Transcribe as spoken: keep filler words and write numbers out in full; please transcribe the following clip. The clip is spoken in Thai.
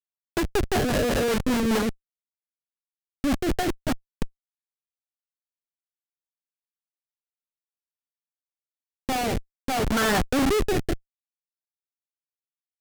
ชอบมาก